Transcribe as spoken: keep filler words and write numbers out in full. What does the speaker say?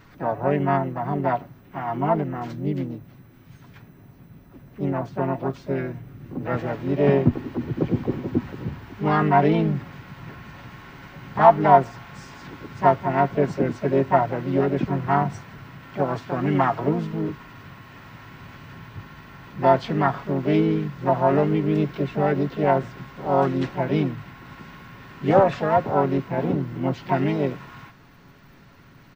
کارهای من و هم در اعمال من میبینید این آستان قدس جزویر معمرین قبل از سلطنت سلسله پهلوی یادشون هست که آستانه مغروز بود در چه مخروبه‌ای و حالا میبینید که شاید یکی از عالی‌ترین یا شاید عالی‌ترین مجتمع